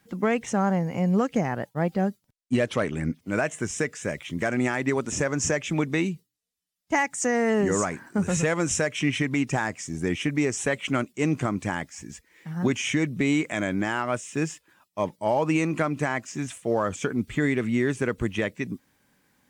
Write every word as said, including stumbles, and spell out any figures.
the brakes on and, and look at it. Right, Doug? Yeah, that's right, Lynn. Now, that's the sixth section. Got any idea what the seventh section would be? Taxes. You're right. The seventh section should be taxes. There should be a section on income taxes, uh-huh. which should be an analysis of all the income taxes for a certain period of years that are projected.